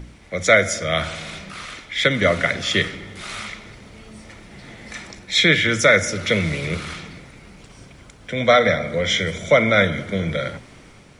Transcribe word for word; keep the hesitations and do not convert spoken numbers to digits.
我在此啊深表感谢。事实再次证明，中巴两国是患难与共的